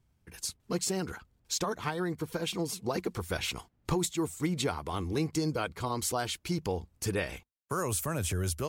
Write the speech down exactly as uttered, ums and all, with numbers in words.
Like Sandra. Start hiring professionals like a professional. Post your free job on linkedin dot com slash people today. Burrow's furniture is built